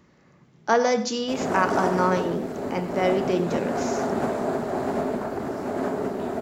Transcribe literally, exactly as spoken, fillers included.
Allergies are annoying and very dangerous.